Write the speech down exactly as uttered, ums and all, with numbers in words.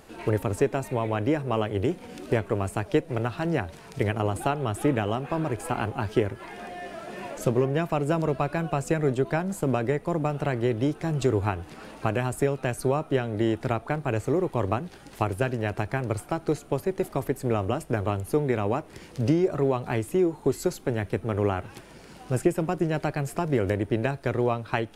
Universitas Muhammadiyah Malang ini, pihak rumah sakit menahannya dengan alasan masih dalam pemeriksaan akhir. Sebelumnya, Farza merupakan pasien rujukan sebagai korban tragedi Kanjuruhan. Pada hasil tes swab yang diterapkan pada seluruh korban, Farza dinyatakan berstatus positif COVID sembilan belas dan langsung dirawat di ruang I C U khusus penyakit menular. Meski sempat dinyatakan stabil dan dipindah ke ruang high